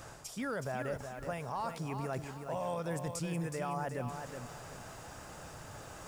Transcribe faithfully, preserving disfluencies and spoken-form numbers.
hear about it, playing hockey, you'd be like, oh, there's the team that they all had to